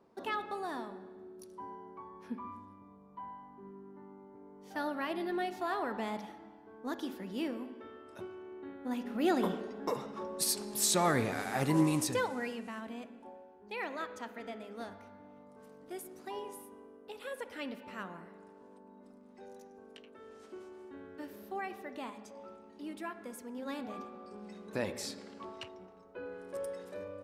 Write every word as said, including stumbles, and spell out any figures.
Look out below. Fell right into my flower bed. Lucky for you. Like, really. S sorry, I, I didn't mean to... Don't worry about it. They're a lot tougher than they look. This place, it has a kind of power. Before I forget, you dropped this when you landed. Thanks.